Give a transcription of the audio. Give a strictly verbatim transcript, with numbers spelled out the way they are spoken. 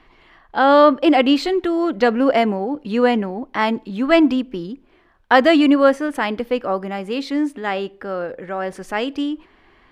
Um, in addition to W M O, U N O, and U N D P, other universal scientific organizations like uh, Royal Society,